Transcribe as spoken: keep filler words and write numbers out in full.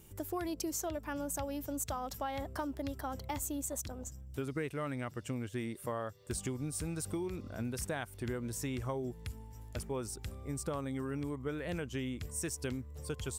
the forty-two solar panels that we've installed by a company called S E Systems. There's a great learning opportunity for the students in the school and the staff to be able to see how, I suppose, installing a renewable energy system such as